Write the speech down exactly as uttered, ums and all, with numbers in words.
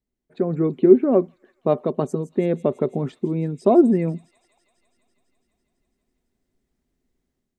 É um jogo que eu jogo. Pra ficar passando tempo, pra ficar construindo sozinho.